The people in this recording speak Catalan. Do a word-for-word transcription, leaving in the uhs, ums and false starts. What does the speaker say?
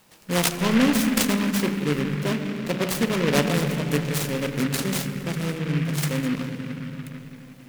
Les pomes són un subproducte que pot ser valorat en la fabricació de pinsos per l'alimentació animal.